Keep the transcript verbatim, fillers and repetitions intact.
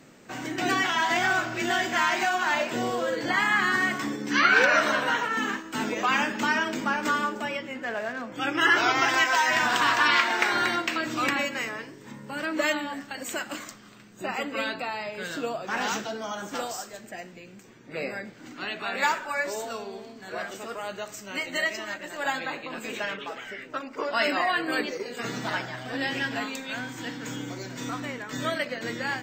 Pinoy tayo, Pinoy tayo ay ulan. Parang, parang, parang makampanya din talaga, no? Parang makampanya tayo. Okay na yan? Parang makampanya. Sa, sa ending kay slow agad. Parang sutan mo ako ng slow agad sa ending. Rap or slow? Sa products natin. Diretso na kasi wala na tayo pang-kita ng pop. Pang-put. One minute sa kanya. Wala nang lyrics. Okay lang. No, lagyan, lagyan.